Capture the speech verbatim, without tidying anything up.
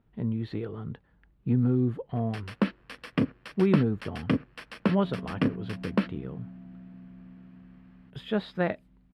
in New Zealand, you move on. We moved on. It wasn't like it was a big deal. It's just that